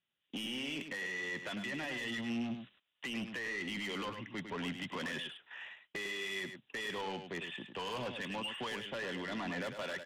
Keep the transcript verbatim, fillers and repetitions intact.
y eh, también ahí hay un tinte ideológico y político en eso. Eh, pero pues todos hacemos fuerza de alguna manera para